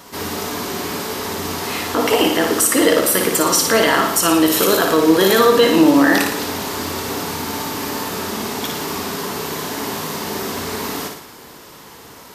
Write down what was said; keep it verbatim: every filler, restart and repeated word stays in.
Okay, that looks good. It looks like it's all spread out, so I'm going to fill it up a little bit more.